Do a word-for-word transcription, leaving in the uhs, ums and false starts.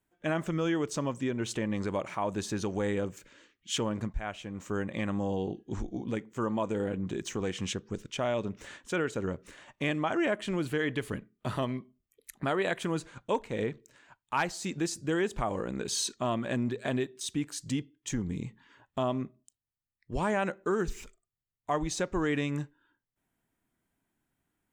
And I'm familiar with some of the understandings about how this is a way of showing compassion for an animal, who, like for a mother and its relationship with a child, and et cetera, et cetera. And my reaction was very different. Um, my reaction was, okay, I see this, there is power in this, um, and, and it speaks deep to me. Um, why on earth are we separating